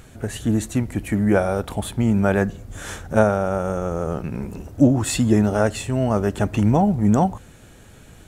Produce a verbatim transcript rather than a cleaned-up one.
parce qu'il estime que tu lui as transmis une maladie, euh, ou s'il y a une réaction avec un pigment, une encre.